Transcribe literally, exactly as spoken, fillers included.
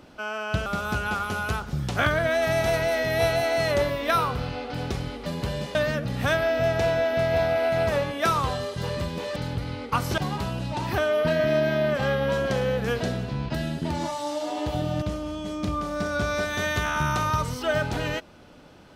Hey, y'all. Hey, y'all. I said, hey. I said,